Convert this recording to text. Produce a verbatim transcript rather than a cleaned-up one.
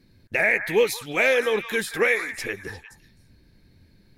That was well orchestrated.